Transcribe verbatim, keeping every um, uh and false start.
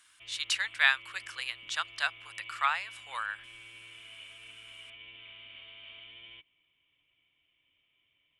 She turned round quickly and jumped up with a cry of horror.